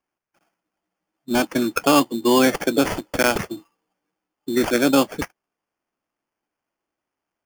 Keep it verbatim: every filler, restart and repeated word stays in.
Na ten krok było jeszcze dosyć czasu. Gdy zawiodał wszystko